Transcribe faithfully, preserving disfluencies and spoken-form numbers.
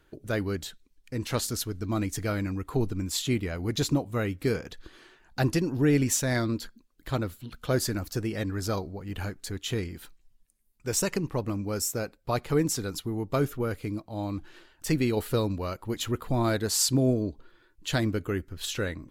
they would entrust us with the money to go in and record them in the studio were just not very good and didn't really sound kind of close enough to the end result, what you'd hoped to achieve. The second problem was that by coincidence, we were both working on T V or film work, which required a small chamber group of string.